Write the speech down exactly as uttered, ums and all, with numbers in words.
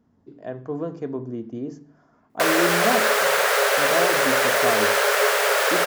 and proven capabilities, I would not at all be surprised